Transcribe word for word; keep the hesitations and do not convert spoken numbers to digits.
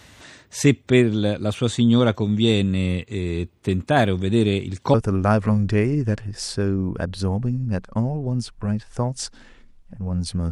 Se per la sua signora conviene eh, tentare o vedere il corpo, the livelong day that is so absorbing that all one's bright thoughts and one's most